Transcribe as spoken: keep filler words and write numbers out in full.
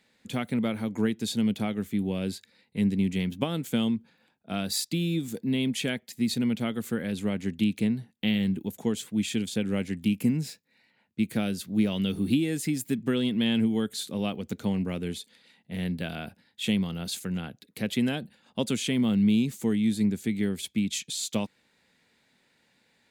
talking about how great the cinematography was in the new James Bond film. Uh, Steve name-checked the cinematographer as Roger Deakins, and of course we should have said Roger Deakins, because we all know who he is. He's the brilliant man who works a lot with the Coen brothers, and uh, shame on us for not catching that. Also, shame on me for using the figure of speech stalk.